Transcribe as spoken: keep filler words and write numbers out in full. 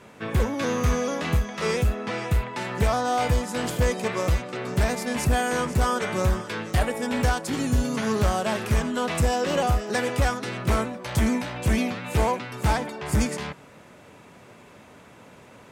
Ooh, yeah. Your love is unshakable, blessings are uncountable. Everything that you do, Lord, I cannot tell it all. Let me count. One, two, three, four, five, six.